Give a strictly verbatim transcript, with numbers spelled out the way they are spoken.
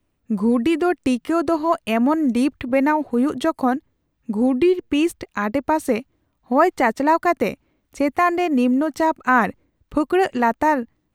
ᱜᱷᱩᱨᱰᱤ ᱫᱚ ᱴᱤᱠᱟᱹᱣ ᱫᱚᱦᱚ ᱮᱢᱚᱱ ᱞᱤᱯᱷᱴ ᱵᱮᱱᱟᱣ ᱦᱩᱭᱩᱜ ᱡᱚᱠᱷᱚᱱ ᱜᱷᱩᱨᱰᱤᱨ ᱯᱤᱥᱴ ᱟᱰᱮᱯᱟᱥᱮ ᱦᱚᱭ ᱪᱟᱪᱟᱞᱟᱣ ᱠᱟᱛᱮ ᱪᱮᱛᱟᱱ ᱨᱮ ᱱᱤᱢᱱᱚᱪᱟᱯ ᱟᱨ ᱯᱷᱟᱹᱠᱲᱟᱹᱜ ᱞᱟᱛᱟᱨ